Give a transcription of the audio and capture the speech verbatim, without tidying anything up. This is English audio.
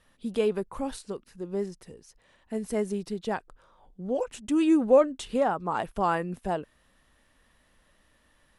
He gave a cross look to the visitors, and says he to Jack, "What do you want here, my fine fellow?"